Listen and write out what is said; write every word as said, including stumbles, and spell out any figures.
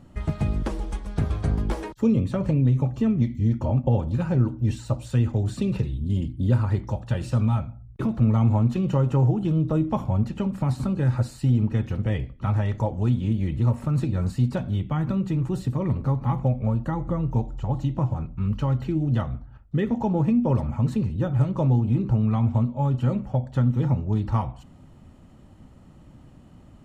歡迎收聽美國之音粵語廣播，而家係六月十四號星期二，以下係國際新聞。美國同南韓正在做好應對北韓即將發生嘅核試驗嘅準備，但係國會議員以及分析人士質疑拜登政府是否能夠打破外交僵局，阻止北韓唔再挑釁。美國國務卿布林肯星期一喺國務院同南韓外長朴振舉行會談。